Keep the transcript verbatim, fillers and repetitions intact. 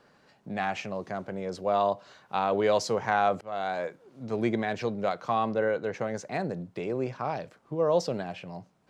national company as well. Uh, we also have uh, the League of Man Children dot com that are, they're showing us, and the Daily Hive, who are also national.